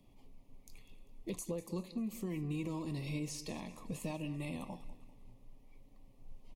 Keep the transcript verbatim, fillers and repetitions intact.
It's like looking for a needle in a haystack without a nail.